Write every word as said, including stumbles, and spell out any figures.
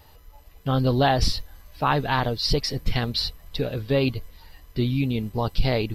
Nonetheless, five out of six attempts to evade the Union blockade